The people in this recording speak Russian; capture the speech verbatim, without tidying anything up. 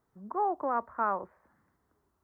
Go Clubhouse!